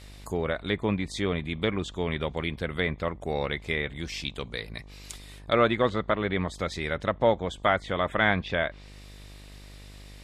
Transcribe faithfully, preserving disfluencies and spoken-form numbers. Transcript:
ancora le condizioni di Berlusconi dopo l'intervento al cuore che è riuscito bene. Allora, di cosa parleremo stasera? Tra poco spazio alla Francia